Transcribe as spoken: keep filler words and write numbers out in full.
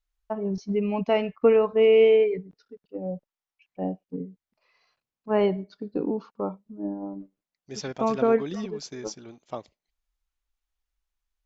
Il y a aussi des montagnes colorées, il y a des trucs, euh, je sais pas, c'est- ouais, il y a des trucs de ouf, quoi. Mais, euh, Mais ça fait j'ai pas partie de la encore eu le temps Mongolie de ou tout c'est ça. c'est le... Enfin,